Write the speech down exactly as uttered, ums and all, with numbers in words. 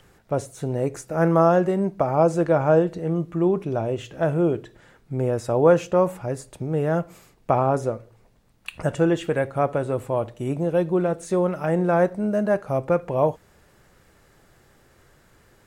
was zunächst einmal den Basegehalt im Blut leicht erhöht. Mehr Sauerstoff heißt mehr Base. Natürlich wird der Körper sofort Gegenregulation einleiten, denn der Körper braucht